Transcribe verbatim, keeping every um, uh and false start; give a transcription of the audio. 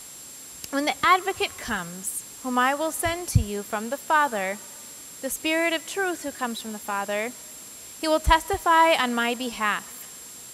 When the Advocate comes, whom I will send to you from the Father, the Spirit of truth who comes from the Father, he will testify on my behalf.